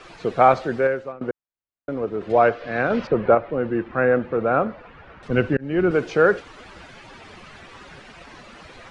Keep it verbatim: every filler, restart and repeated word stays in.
So Pastor Dave's on vacation with his wife Ann, so definitely be praying for them. And if you're new to the church,